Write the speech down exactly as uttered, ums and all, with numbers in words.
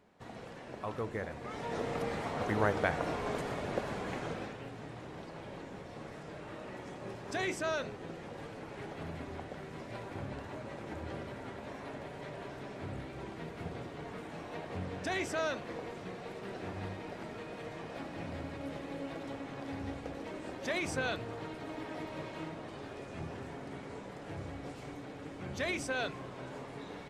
I'll go get him. I'll be right back. Jason! Jason! Jason! Jason!